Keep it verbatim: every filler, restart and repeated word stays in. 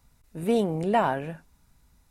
Vinglar.